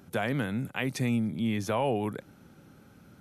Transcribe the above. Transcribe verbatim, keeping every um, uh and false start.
Damon, eighteen years old,